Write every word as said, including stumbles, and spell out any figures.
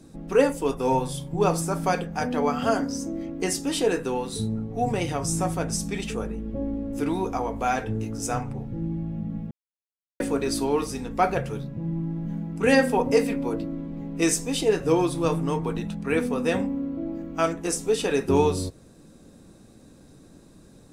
Pray for those who have suffered at our hands, especially those who may have suffered spiritually through our bad example. Pray for the souls in purgatory. Pray for everybody, especially those who have nobody to pray for them, and especially those